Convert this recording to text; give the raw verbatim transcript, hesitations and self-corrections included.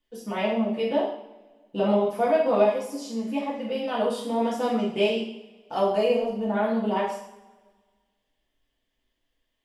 بس معاهم وكده، لما بتفرج ما بحسش ان في حد باين على وشه ان هو مثلا متضايق او جاي غصب عنه، بالعكس.